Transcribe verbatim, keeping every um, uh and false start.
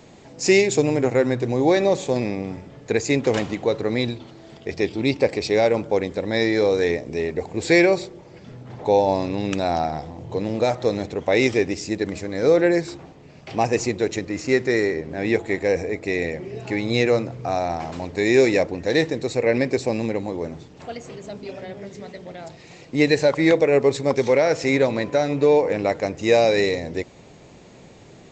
Sí, son números realmente muy buenos, son trescientos veinticuatro mil este, turistas que llegaron por intermedio de, de los cruceros, con, una, con un gasto en nuestro país de diecisiete millones de dólares, más de ciento ochenta y siete navíos que, que, que vinieron a Montevideo y a Punta del Este, entonces realmente son números muy buenos. ¿Cuál es el desafío para la próxima temporada? Y el desafío para la próxima temporada es seguir aumentando en la cantidad de... de